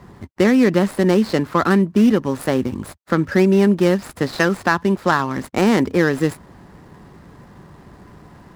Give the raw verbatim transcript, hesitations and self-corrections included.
They're your destination for unbeatable savings, from premium gifts to show-stopping flowers and irresistible